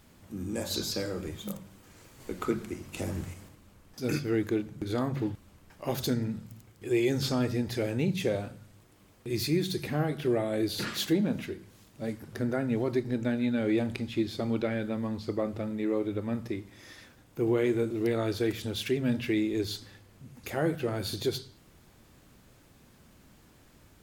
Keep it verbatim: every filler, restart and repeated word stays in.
necessarily so. It could be, can be. That's a very good example. Often the insight into anicca is used to characterize stream entry. Like Kandanya, what did Kandanya know? Yankinchi samudaya dhammang sabantang nirodha dhamanti. The way that the realization of stream entry is characterized as just